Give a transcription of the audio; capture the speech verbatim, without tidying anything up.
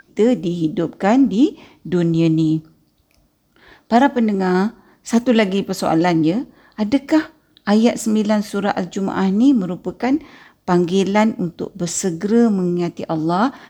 kita dihidupkan di dunia ni. Para pendengar, satu lagi persoalannya, adakah ayat sembilan surah Al-Jumu'ah ni merupakan panggilan untuk bersegera mengingati Allah